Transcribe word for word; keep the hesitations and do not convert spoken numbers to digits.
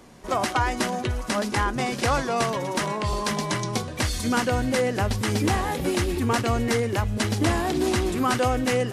Lo paño, oñame yolo. Tu m'as donné la vie, la vie. Tu m'as donné l'amour, l'amour. Tu m'as donné